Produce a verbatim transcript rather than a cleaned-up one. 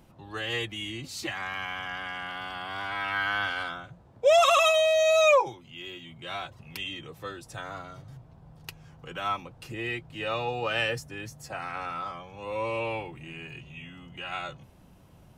Ready, shine. Woo! Yeah, you got me the first time, but I'ma kick your ass this time. Oh, yeah, you got me.